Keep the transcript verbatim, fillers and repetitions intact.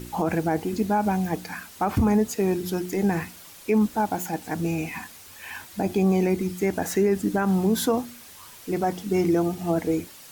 hore badudi ba bangata ba fumane tshebeletso tsena empa ba sa tlameha, ba kenyeleditse basebetsi ba mmuso le batho ba leng hore